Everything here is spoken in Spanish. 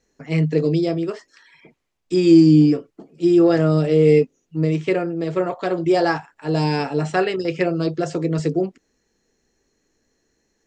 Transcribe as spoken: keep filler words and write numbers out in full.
entre comillas, amigos. Y, y bueno, eh, me dijeron, me fueron a buscar un día a la, a la, a la sala y me dijeron no hay plazo que no se cumpla.